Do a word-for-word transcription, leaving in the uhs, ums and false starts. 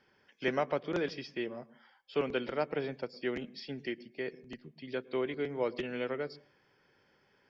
Le mappature del sistema sono delle rappresentazioni sintetiche di tutti gli attori coinvolti nell'erogazione.